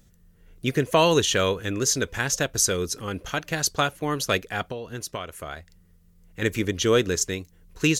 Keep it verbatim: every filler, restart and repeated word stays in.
You can follow the show and listen to past episodes on podcast platforms like Apple and Spotify. And if you've enjoyed listening, please